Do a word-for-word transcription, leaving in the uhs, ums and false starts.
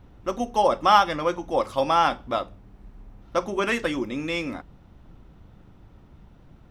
แล้วกูโกรธมากเลยนะเว้ยกูโกรธเขามากแบบแล้วกูก็ได้แต่อยู่นิ่งๆอ่ะ